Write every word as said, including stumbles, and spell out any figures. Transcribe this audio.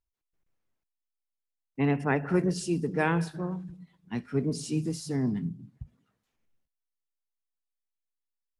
And if I couldn't see the gospel, I couldn't see the sermon.